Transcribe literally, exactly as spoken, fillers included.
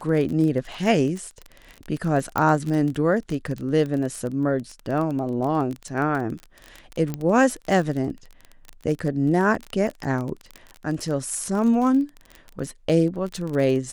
great need of haste, because Ozma and Dorothy could live in a submerged dome a long time. It was evident they could not get out until someone was able to raise